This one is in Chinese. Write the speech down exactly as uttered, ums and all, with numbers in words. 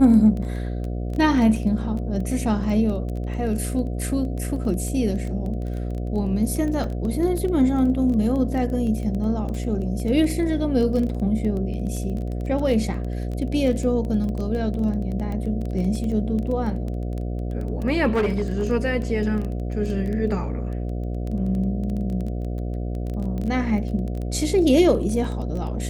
那还挺好的，至少还有还有出出出口气的时候。我们现在，我现在基本上都没有再跟以前的老师有联系，因为甚至都没有跟同学有联系，不知道为啥。就毕业之后，可能隔不了多少年，大家就联系就都断了。对，我们也不联系，只是说在街上就是遇到了。嗯，哦，那还挺，其实也有一些好的老师，